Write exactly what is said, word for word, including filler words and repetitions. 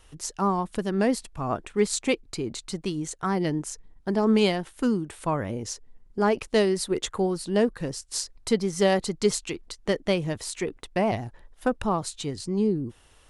are for the most part restricted to these islands and are mere food forays, like those which cause locusts to desert a district that they have stripped bare for pastures new.